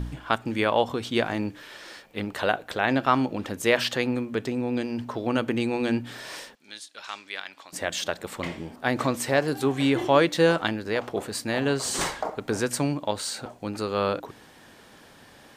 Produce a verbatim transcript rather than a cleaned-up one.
hatten wir auch hier einen im kleinen Rahmen unter sehr strengen Bedingungen, Corona-Bedingungen, haben wir ein Konzert stattgefunden. Ein Konzert, so wie heute, eine sehr professionelle Besetzung aus unserer